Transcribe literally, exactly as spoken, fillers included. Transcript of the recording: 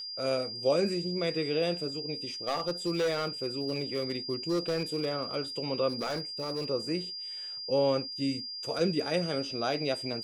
äh, wollen sich nicht mehr integrieren, versuchen nicht die Sprache zu lernen, versuchen nicht irgendwie die Kultur kennenzulernen und alles drum und dran, bleiben total unter sich. Und die, vor allem die Einheimischen leiden ja finanziell